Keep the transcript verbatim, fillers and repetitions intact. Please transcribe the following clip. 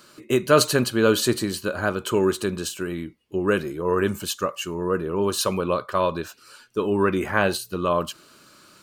It does tend to be those cities that have a tourist industry already or an infrastructure already, or always somewhere like Cardiff that already has the large